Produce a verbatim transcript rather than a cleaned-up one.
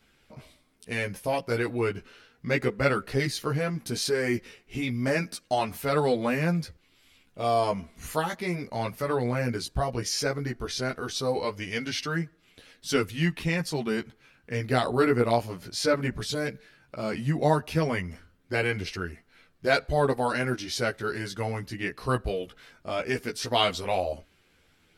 and thought that it would make a better case for him to say he meant on federal land. Um, fracking on federal land is probably seventy percent or so of the industry. So if you canceled it and got rid of it off of seventy percent, uh, you are killing that industry. That part of our energy sector is going to get crippled uh, if it survives at all.